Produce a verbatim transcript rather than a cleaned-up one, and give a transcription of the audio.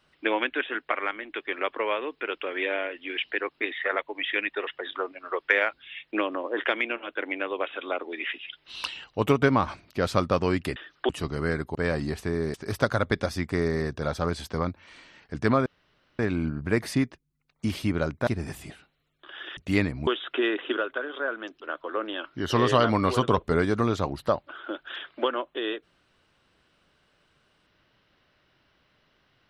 De momento es el Parlamento quien lo ha aprobado, pero todavía yo espero que sea la Comisión y todos los países de la Unión Europea. No, no, el camino no ha terminado, va a ser largo y difícil. Otro tema que ha saltado hoy que tiene mucho que ver con Europea, y este, esta carpeta sí que te la sabes, Esteban, el tema del Brexit y Gibraltar, ¿qué quiere decir? Tiene muy... Pues que Gibraltar es realmente una colonia. Y eso lo sabemos eh, nosotros, pero a ellos no les ha gustado. Bueno, eh...